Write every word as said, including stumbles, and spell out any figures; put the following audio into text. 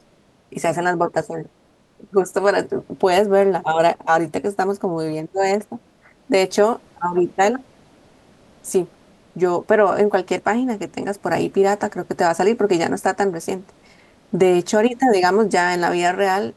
y se hacen las votaciones. Justo para tú, puedes verla. Ahora, ahorita que estamos como viviendo esto. De hecho, ahorita el- sí, yo, pero en cualquier página que tengas por ahí pirata, creo que te va a salir porque ya no está tan reciente. De hecho, ahorita, digamos, ya en la vida real,